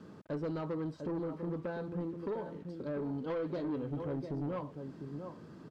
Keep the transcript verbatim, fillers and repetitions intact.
as another instalment from the band Pink Floyd. Um, or again, you know, he claims he's not.